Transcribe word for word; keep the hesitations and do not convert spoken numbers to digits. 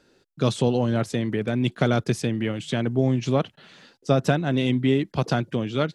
Gasol oynarsa N B A'den, Nick Calates N B A oyuncusu. Yani bu oyuncular zaten hani N B A patentli oyuncular.